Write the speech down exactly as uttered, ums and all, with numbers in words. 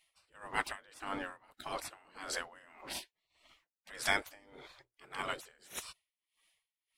Yoruba tradition, Yoruba culture has a way of presenting analogies